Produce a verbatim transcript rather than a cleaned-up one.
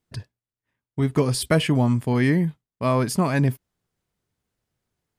we've got a special one for you. Well, it's not anything